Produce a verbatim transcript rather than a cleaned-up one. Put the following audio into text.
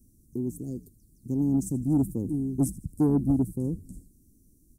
It was like the land is so beautiful. Mm. It's very beautiful.